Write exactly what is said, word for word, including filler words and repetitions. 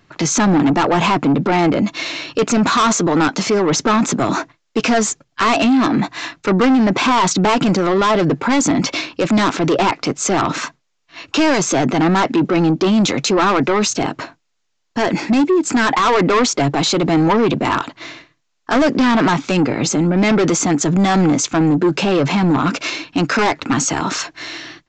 to someone about what happened to Brandon, it's impossible not to feel responsible, because I am, for bringing the past back into the light of the present, if not for the act itself. Kara said that I might be bringing danger to our doorstep. But maybe it's not our doorstep I should have been worried about. I look down at my fingers and remember the sense of numbness from the bouquet of hemlock and correct myself.